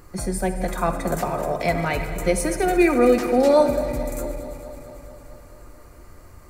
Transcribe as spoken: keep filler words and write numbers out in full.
This is like the top to the bottle, and like this is gonna be really cool.